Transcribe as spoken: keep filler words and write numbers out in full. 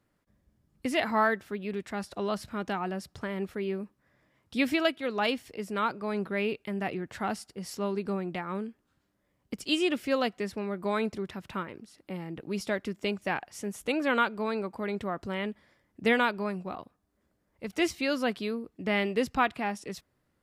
Is it hard for you to trust Allah subhanahu wa ta'ala's plan for you? Do you feel like your life is not going great and that your trust is slowly going down? It's easy to feel like this when we're going through tough times, and we start to think that since things are not going according to our plan, they're not going well. If this feels like you, then this podcast is